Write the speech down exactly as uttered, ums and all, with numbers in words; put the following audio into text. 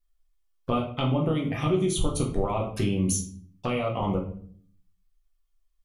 But I'm wondering, how do these sorts of broad themes play out on the